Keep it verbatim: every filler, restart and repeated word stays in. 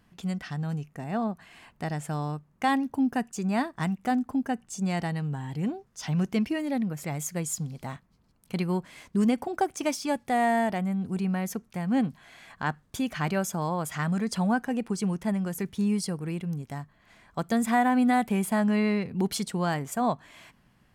기는 단어니까요. 따라서 깐 콩깍지냐 안 깐 콩깍지냐라는 말은 잘못된 표현이라는 것을 알 수가 있습니다. 그리고 눈에 콩깍지가 씌었다라는 우리말 속담은 앞이 가려서 사물을 정확하게 보지 못하는 것을 비유적으로 이룹니다. 어떤 사람이나 대상을 몹시 좋아해서